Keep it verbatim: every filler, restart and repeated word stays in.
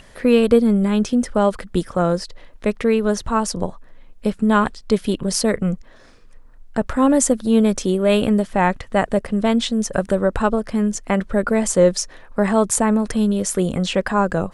Created in nineteen twelve could be closed, victory was possible. If not, defeat was certain. A promise of unity lay in the fact that the conventions of the Republicans and Progressives were held simultaneously in Chicago.